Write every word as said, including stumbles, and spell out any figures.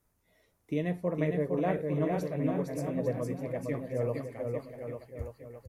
Tiene forma irregular y no muestra ninguna señal de modificación geológica.